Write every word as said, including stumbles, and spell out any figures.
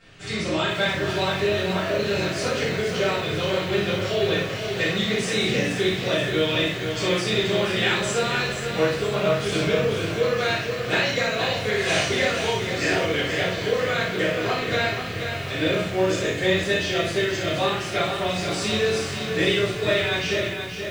The linebackers locked in, and Marco does such a good job of knowing when to pull it, and you can see his big playability. So it's either going to the outside or it's going up to the middle with the quarterback. Now you got it all figured out. We got what we can see over there. We got the quarterback, we got the running back, and then of course they pay attention upstairs in the box. Scott Frost will see this. Then he goes play action.